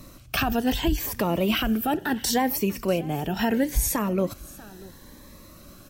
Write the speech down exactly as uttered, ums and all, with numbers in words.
Cafodd y rheithgor ei hanfon adref ddydd Gwener oherwydd salwch.